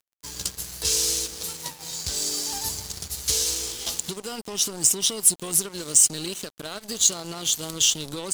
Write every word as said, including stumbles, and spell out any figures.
Dobar dan, poštovani slušalci, pozdravlja vas Miliha Pravdića, naš današnji gost